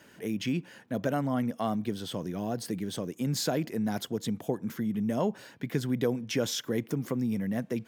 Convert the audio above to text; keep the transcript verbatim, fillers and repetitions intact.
A G. Now, BetOnline um, gives us all the odds. They give us all the insight, and that's what's important for you to know because we don't just scrape them from the internet. They